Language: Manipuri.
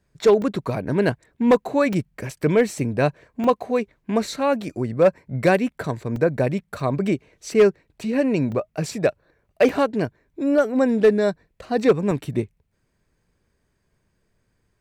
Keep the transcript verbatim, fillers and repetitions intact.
ꯑꯆꯧꯕ ꯗꯨꯀꯥꯟ ꯑꯃꯅ ꯃꯈꯣꯏꯒꯤ ꯀꯁꯇꯃꯔꯁꯤꯡꯗ ꯃꯈꯣꯏ ꯃꯁꯥꯒꯤ ꯑꯣꯏꯕ ꯒꯥꯔꯤ ꯈꯥꯝꯐꯝꯗ ꯒꯥꯔꯤ ꯈꯥꯝꯕꯒꯤ ꯁꯦꯜ ꯊꯤꯍꯟꯅꯤꯡꯕ ꯑꯁꯤꯗ ꯑꯩꯍꯥꯛꯅ ꯉꯛꯃꯟꯗꯅ ꯊꯥꯖꯕ ꯉꯝꯈꯤꯗꯦ ꯫